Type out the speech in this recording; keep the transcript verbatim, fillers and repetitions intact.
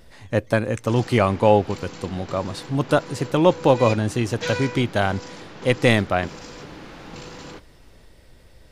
että, että lukija on koukutettu mukamas. Mutta sitten loppua kohden siis, että hypitään eteenpäin.